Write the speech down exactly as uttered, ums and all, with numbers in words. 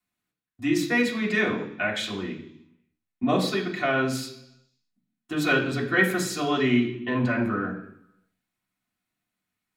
These days we do, actually. Mostly because there's a there's a great facility in Denver